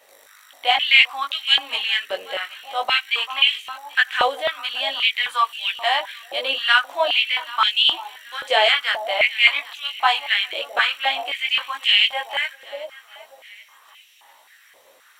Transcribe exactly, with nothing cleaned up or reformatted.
Ten lakh हो तो one million बनता है। तो अब आप देख लें a thousand million litres of water यानी लाखों लीटर पानी पहुंचाया जाता है कैरिड थ्रू अ पाइपलाइन, एक पाइपलाइन के जरिए पहुंचाया जाता है